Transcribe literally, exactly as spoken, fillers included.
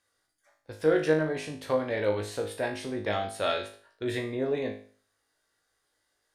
The third generation Tornado was substantially downsized, losing nearly an